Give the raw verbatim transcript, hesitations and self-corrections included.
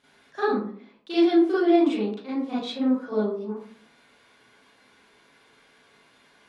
Come, give him food and drink, and fetch him clothing.